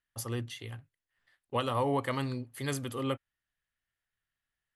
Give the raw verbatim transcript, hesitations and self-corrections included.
حصلتش يعني. ولا هو كمان في ناس بتقول لك